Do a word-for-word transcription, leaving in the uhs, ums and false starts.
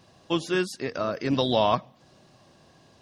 Moses uh, in the law,